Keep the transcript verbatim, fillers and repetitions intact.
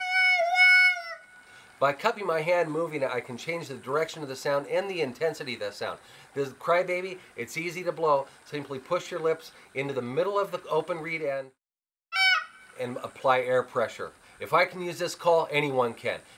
By cupping my hand, moving it, I can change the direction of the sound and the intensity of the sound. This Crybaby, it's easy to blow. Simply push your lips into the middle of the open reed end and apply air pressure. If I can use this call, anyone can.